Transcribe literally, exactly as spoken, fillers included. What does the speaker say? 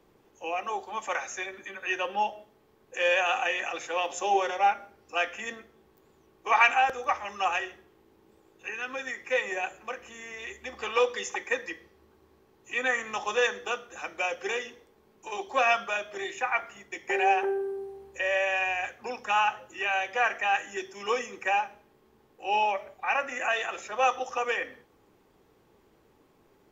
oo anagu kuma faraxsanin in ciidamo ay al-shabaab soo weeraraan laakiin waxaan aad uga xunnahay ciidamadii Kenya markii dhibka loo geystay kadib inay noqdeen dad hambaabiray oo ku hambaabiray shacabkii deganaa ee dhulka iyo gaarka iyo tuulooyinka oo caradii ay al-shabaab u qabeen